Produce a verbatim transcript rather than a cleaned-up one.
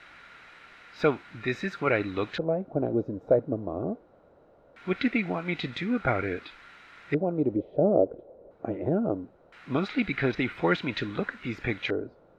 So this is what I looked like when I was inside Mama? What do they want me to do about it? They want me to be shocked. I am. Mostly because they forced me to look at these pictures.